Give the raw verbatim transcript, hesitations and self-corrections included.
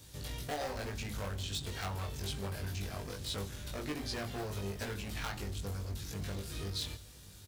all energy cards just to power up this one energy outlet. So a good example of an energy package that I like to think of is